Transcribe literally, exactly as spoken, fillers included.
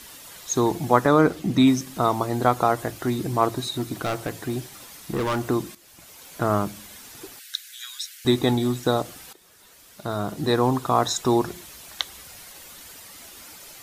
So whatever these uh, Mahindra car factory, Maruti Suzuki car factory, they want to uh, use, they can use the uh, their own car store